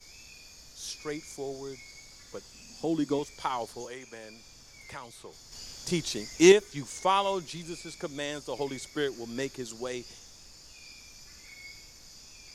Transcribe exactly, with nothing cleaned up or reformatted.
straightforward, but Holy Ghost powerful, amen, counsel, teaching. If you follow Jesus' commands, the Holy Spirit will make his way